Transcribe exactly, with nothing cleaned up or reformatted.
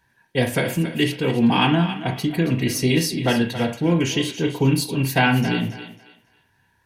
Er veröffentlichte Romane, Artikel und Essays über Literatur, Geschichte, Kunst und Fernsehen.